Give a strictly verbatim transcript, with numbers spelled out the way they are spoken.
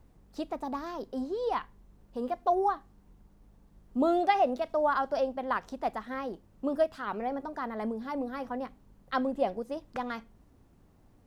คิดแต่จะได้ไอ้เหี้ยเห็นแก่ตัวมึงก็เห็นแก่ตัวเอาตัวเองเป็นหลักคิดแต่จะให้มึงเคยถามอะไรมันต้องการอะไรมึงให้มึงให้เขาเนี่ยอ่ะมึงเถียงกูสิยังไง